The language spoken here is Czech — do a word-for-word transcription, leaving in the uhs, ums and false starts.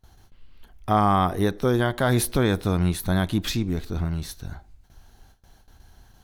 A je to nějaká historie toho místa, nějaký příběh toho místa.